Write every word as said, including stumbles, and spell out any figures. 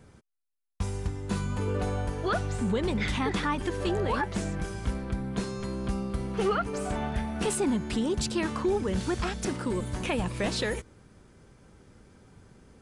Whoops! Women can't hide the feelings. Whoops! Kasi nag-pH Care Cool Wind with Active Cool, kaya fresher.